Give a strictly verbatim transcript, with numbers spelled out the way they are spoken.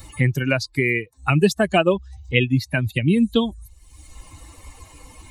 entre las que han destacado el distanciamiento